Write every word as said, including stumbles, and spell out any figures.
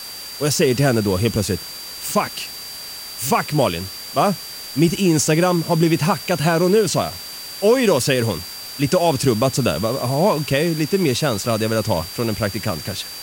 Och jag säger till henne då helt plötsligt: Fuck, fuck Malin, va? Mitt Instagram har blivit hackat här och nu, sa jag. Oj då, säger hon. Lite avtrubbat sådär. Ja, okej, okay. Lite mer känsla hade jag velat ha från en praktikant kanske.